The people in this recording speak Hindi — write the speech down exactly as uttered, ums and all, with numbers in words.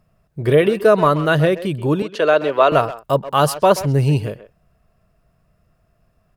ग्रैडी का मानना है कि गोली चलाने वाला अब आसपास नहीं है।